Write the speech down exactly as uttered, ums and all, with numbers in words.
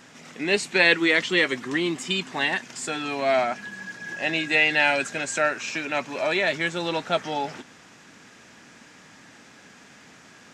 In this bed we actually have a green tea plant, so uh, any day now it's going to start shooting up. Oh yeah, here's a little couple